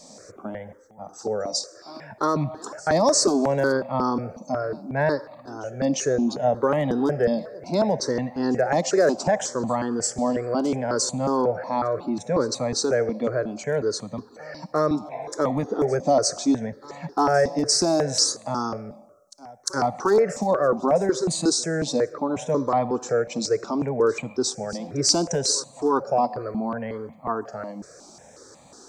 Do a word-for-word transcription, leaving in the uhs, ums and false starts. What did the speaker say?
praying uh, for us. Um, I also want to, um, uh, Matt uh, mentioned uh, Brian and Linda Hamilton, and I actually got a text from Brian this morning letting us know how he's doing, so I said I would go ahead and share this with him, um, uh, with, uh, with us, excuse me. Uh, it says, um, uh, prayed for our brothers and sisters at Cornerstone Bible Church as they come to worship this morning. He sent us four o'clock in the morning, our time.